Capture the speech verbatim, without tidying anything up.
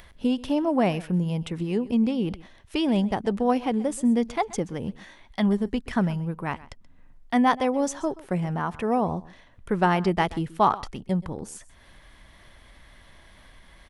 He came away from the interview, indeed, feeling that the boy had listened attentively and with a becoming regret, and that there was hope for him after all, provided that he fought the impulse.